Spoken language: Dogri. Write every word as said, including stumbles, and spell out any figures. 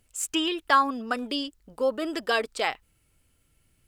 स्टील टाउन मंडी गोबिंदगढ़ च ऐ।